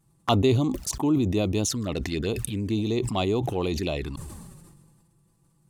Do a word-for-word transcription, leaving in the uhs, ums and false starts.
അദ്ദേഹം സ്കൂൾ വിദ്യാഭ്യാസം നടത്തിയത് ഇന്ത്യയിലെ മയോ കോളേജിലായിരുന്നു.